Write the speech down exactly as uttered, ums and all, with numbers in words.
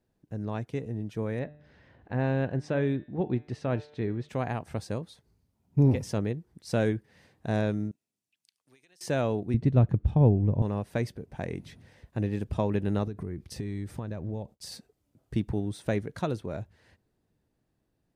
and like it and enjoy it. Uh, and so what we decided to do was try it out for ourselves, mm. get some in. So um, we're going to sell, we did like a poll on our Facebook page, and I did a poll in another group to find out what people's favourite colours were.